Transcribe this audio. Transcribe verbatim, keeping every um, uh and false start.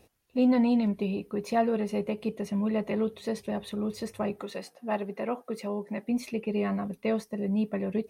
Linn on inimtühi, kuid sealjuures ei tekita see muljet elutusest või absoluutsest vaikusest. Värvide rohkus ja hoogne pintslикiri annavad teostele nii palju rütmi